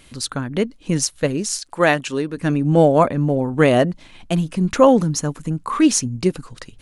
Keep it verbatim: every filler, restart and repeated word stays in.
described it, his face gradually becoming more and more red, and he controlled himself with increasing difficulty.